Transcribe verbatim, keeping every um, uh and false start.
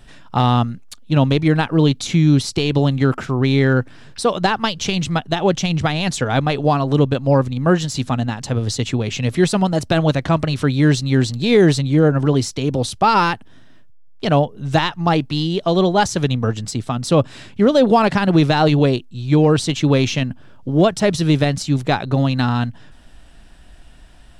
Um, you know, maybe you're not really too stable in your career. So that might change my, that would change my answer. I might want a little bit more of an emergency fund in that type of a situation. If you're someone that's been with a company for years and years and years, and you're in a really stable spot, you know, that might be a little less of an emergency fund. So you really want to kind of evaluate your situation, what types of events you've got going on.